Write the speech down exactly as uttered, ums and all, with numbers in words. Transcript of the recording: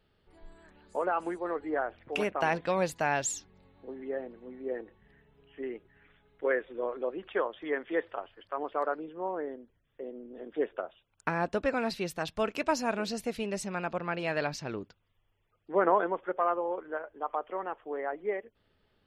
Hola, muy buenos días. ¿Cómo ¿Qué estamos? tal? ¿Cómo estás? Muy bien, muy bien. Sí, pues lo, lo dicho, sí, en fiestas. Estamos ahora mismo en, en, en fiestas. A tope con las fiestas. ¿Por qué pasarnos este fin de semana por María de la Salud? Bueno, hemos preparado, la, la patrona fue ayer